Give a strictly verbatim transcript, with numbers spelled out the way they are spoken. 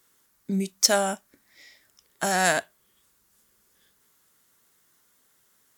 Mütter äh,